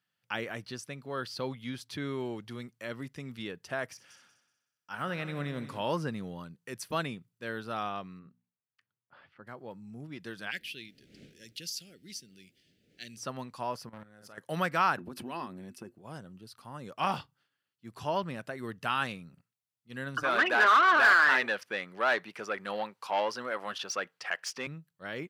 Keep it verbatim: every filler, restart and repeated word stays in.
I, I just think we're so used to doing everything via text. I don't think anyone even calls anyone. It's funny. There's um, I forgot what movie. There's actually, I just saw it recently, and someone calls someone and it's like, "Oh my God, what's wrong?" And it's like, "What? I'm just calling you." Oh, you called me. I thought you were dying. You know what I'm saying? Oh like that, that kind of thing, right? Because like no one calls anymore. Everyone's just like texting, right?